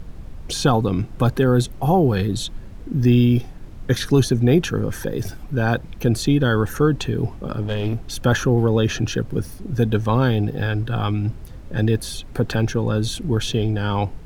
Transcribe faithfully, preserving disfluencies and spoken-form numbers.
seldom, but there is always the exclusive nature of faith. That conceit I referred to of a special relationship with the divine and um, and its potential as we're seeing now